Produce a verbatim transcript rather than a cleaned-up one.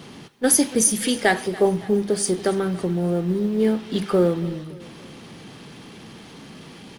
No se especifica qué conjuntos se toman como dominio y codominio.